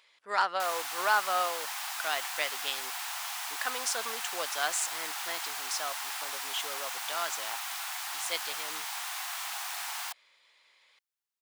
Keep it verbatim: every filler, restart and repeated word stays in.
"Bravo, bravo!" cried Fred again, and coming suddenly towards us, and planting himself in front of Monsieur Robert Darzac, he said to him,